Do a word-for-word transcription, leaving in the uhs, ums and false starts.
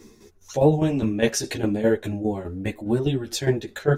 Following the Mexican-American War, McWillie returned to Kirkland.